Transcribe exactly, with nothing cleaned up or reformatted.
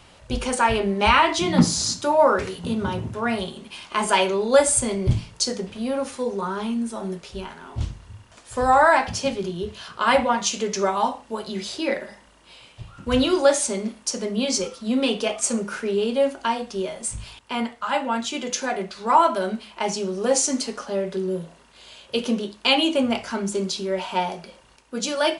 because I imagine a story in my brain as I listen to the beautiful lines on the piano. For our activity, I want you to draw what you hear. When you listen to the music, you may get some creative ideas, and I want you to try to draw them as you listen to Clair de Lune. It can be anything that comes into your head. Would you like